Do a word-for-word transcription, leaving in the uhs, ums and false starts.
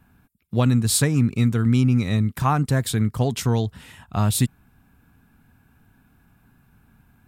one and the same in their meaning and context and cultural uh, situation.